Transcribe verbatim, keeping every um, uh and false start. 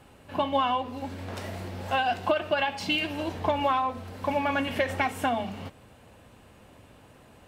Como algo uh, corporativo, como, algo, como uma manifestação